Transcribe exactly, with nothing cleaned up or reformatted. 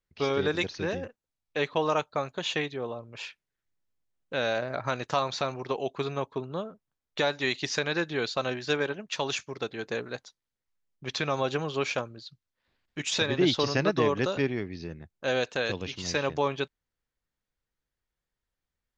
isteyebilirse diye. Böylelikle ek olarak kanka şey diyorlarmış. Ee, hani tamam sen burada okudun okulunu. Gel diyor iki senede diyor sana vize verelim çalış burada diyor devlet. Bütün amacımız o şu an bizim. Üç Ha bir de senenin iki sonunda sene da devlet orada veriyor vizeni evet evet iki çalışma sene için. boyunca